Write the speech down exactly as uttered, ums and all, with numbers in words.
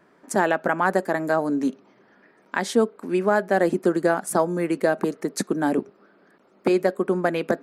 చాలా ప్రమాదకరంగా ఉంది. అశోక్ వివాదరహితుడిగా, సౌమ్యుడిగా పేరు తెచ్చుకున్నారు. పేద కుటుంబ నేపథ్యం